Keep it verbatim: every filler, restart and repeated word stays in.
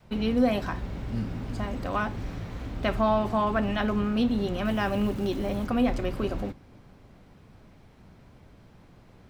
เรื่อยๆค่ะใช่แต่ว่าแต่พอพอมันอารมณ์ไม่ดีอย่างเงี้ยเวลามันหงุดหงิดอะไรเงี้ยก็ไม่อยากจะไปคุยกับพวก